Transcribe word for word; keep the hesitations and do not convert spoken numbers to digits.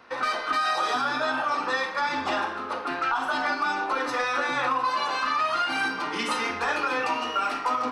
Voy a beber ron de caña hasta que el manco eche dejo. Y si te preguntan por